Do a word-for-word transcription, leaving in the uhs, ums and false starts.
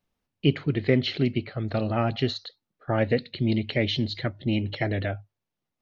It would eventually become the largest private communications company in Canada.